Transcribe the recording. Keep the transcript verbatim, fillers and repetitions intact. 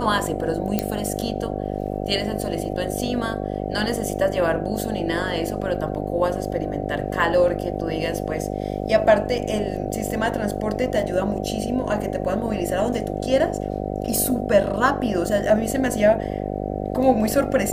no hace, pero es muy fresquito, tienes el solecito encima, no necesitas llevar buzo ni nada de eso, pero tampoco vas a experimentar calor que tú digas, pues, y aparte el sistema de transporte te ayuda muchísimo a que te puedas movilizar a donde tú quieras y súper rápido. O sea, a mí se me hacía como muy sorpresivo